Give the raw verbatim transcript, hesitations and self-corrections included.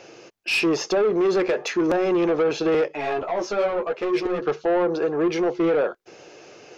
She studied music at Tulane University and also occasionally performs in regional theater.